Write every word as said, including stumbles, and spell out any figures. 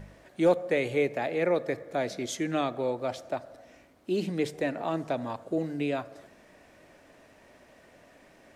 jottei heitä erotettaisi synagogasta, ihmisten antama kunnia